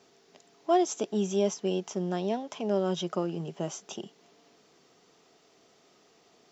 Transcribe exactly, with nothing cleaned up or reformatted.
what is the easiest way to Nanyang Technological University